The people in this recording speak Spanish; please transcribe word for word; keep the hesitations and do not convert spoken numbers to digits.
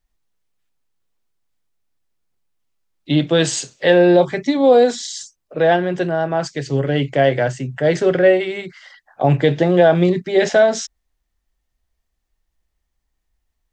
Y pues el objetivo es realmente nada más que su rey caiga. Si cae su rey, aunque tenga mil piezas,